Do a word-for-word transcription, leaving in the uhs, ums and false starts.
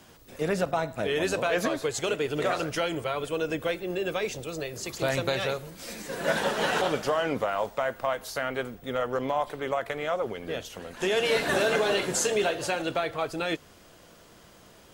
It is a bagpipe. It is a bagpipe. It? It's got to be. The McCallum yes. drone valve was one of the great innovations, wasn't it, in sixteen seventy-eight? Before the drone valve, bagpipes sounded, you know, remarkably like any other wind yeah. instrument. The only, the only way they could simulate the sound of bagpipes to know